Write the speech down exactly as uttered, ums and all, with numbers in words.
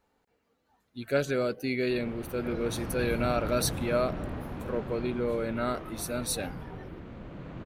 Ikasle bati gehien gustatuko zitzaiona argazkia krokodiloena izan zen.